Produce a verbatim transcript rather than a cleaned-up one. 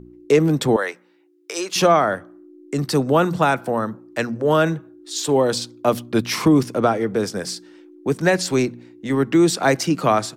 inventory, H R into one platform and one source of the truth about your business. With NetSuite, you reduce I T costs